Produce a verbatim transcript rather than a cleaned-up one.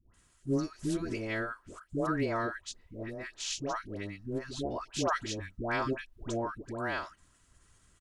flew through the air for thirty yards and then struck an invisible obstruction and bounded toward the ground.